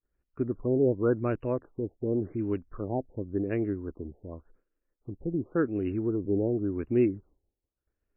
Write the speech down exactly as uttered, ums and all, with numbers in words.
Could the planter have read my thoughts just then, he would perhaps have been angry with himself, and pretty certainly he would have been angry with me.